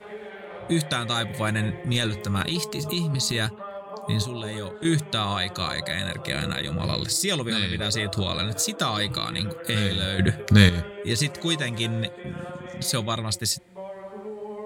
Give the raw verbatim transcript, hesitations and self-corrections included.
yhtään taipuvainen miellyttämään ihmisiä, niin sulle ei ole yhtään aikaa eikä energiaa enää Jumalalle. Sieluvihollinen niin. pitää siitä huolen, että sitä aikaa niin ei niin. löydy. Niin. Ja sitten kuitenkin se on varmasti